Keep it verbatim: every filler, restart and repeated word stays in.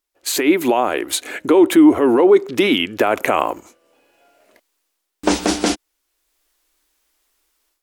Save lives. Go to heroic deed dot com.